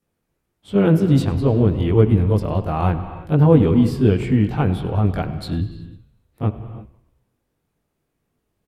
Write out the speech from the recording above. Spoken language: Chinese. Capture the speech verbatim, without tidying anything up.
虽然自己想这种问题也未必能够找到答案，但他会有意识的去探索和感知。啊